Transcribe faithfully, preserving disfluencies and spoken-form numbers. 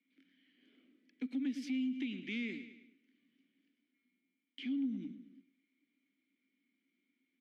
eu comecei a entender que eu não,